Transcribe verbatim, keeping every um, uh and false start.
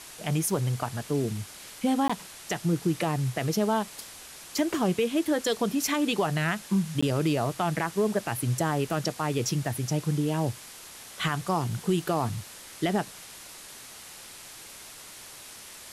อันนี้ส่วนหนึ่งก่อนมาตูมพี่ว่าจับมือคุยกันแต่ไม่ใช่ว่าฉันถอยไปให้เธอเจอคนที่ใช่ดีกว่านะเดี๋ยวเดี๋ยวตอนรักร่วมกันตัดสินใจตอนจะไปอย่าชิงตัดสินใจคนเดียวถามก่อนคุยก่อนและแบบ